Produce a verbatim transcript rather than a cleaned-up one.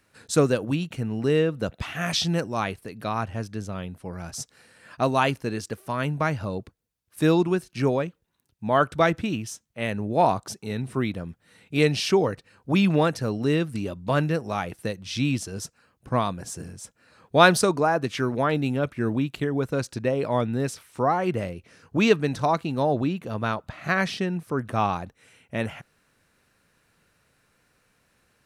so that we can live the passionate life that God has designed for us, a life that is defined by hope, filled with joy, marked by peace, and walks in freedom. In short, we want to live the abundant life that Jesus promises. Well, I'm so glad that you're winding up your week here with us today on this Friday. We have been talking all week about passion for God and